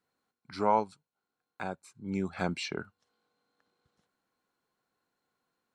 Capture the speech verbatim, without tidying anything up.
Drove at New Hampshire.